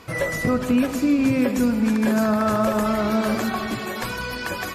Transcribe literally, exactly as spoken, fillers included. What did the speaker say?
छोटी सी दुनिया